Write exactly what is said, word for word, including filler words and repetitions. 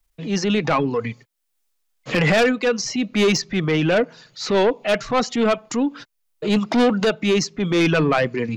easily download it. And here you can see P H P Mailer. So at first you have to include the P H P Mailer library.